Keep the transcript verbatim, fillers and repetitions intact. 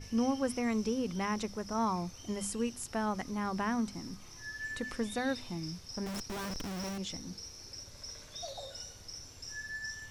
Nor was there indeed magic withal in the sweet spell that now bound him, to preserve him from this black invasion.